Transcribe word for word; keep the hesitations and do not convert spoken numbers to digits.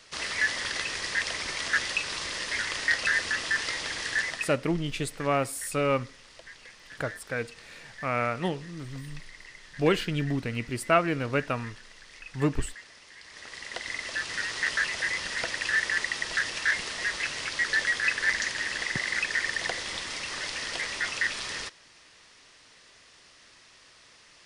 сотрудничество с, как сказать, э, ну, больше не будут они представлены в этом выпуске.